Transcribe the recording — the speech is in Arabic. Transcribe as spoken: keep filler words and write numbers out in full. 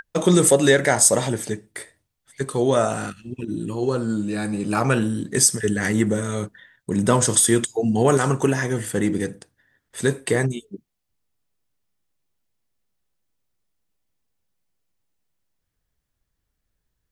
كل الفضل يرجع الصراحة لفليك. فليك هو هو اللي هو ال- يعني اللي عمل اسم للعيبة، واللي اداهم شخصيتهم، هو اللي عمل كل حاجة في الفريق بجد. فليك يعني.